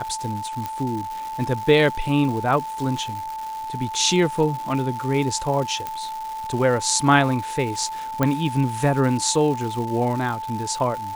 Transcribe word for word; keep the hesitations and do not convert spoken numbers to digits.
abstinence from food, and to bear pain without flinching, to be cheerful under the greatest hardships, to wear a smiling face when even veteran soldiers were worn out and disheartened.